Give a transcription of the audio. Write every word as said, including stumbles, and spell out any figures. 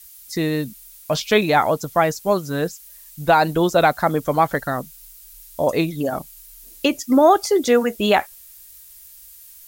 to Australia or to find sponsors than those that are coming from Africa or Asia? It's more to do with the